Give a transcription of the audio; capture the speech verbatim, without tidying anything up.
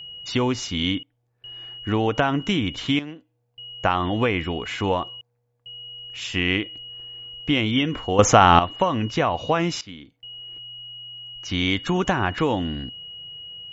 休息，汝当谛听，当为汝说。十，便因菩萨奉教欢喜，及诸大众